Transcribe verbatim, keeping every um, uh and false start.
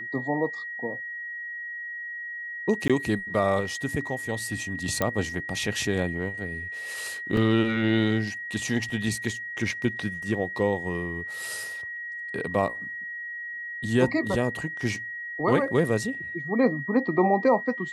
devant l'autre, quoi. Ok, ok, bah, je te fais confiance si tu me dis ça, bah, je vais pas chercher ailleurs. Et euh, je- qu'est-ce que tu veux que je te dise, qu'est-ce que je peux te dire encore? euh, euh, bah, il y a, Ok, il bah, y a un truc que je. ouais, Ouais, ouais. ouais, vas-y. Je voulais, je voulais te demander, en fait, aussi.